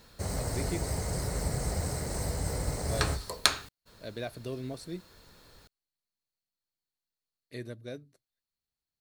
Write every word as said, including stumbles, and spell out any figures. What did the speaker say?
أفريقي كويس. آه، بيلعب في الدوري المصري. ايه ده بجد؟